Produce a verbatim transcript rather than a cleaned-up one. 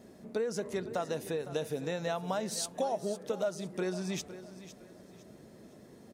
A empresa que ele está defendendo é a mais corrupta das empresas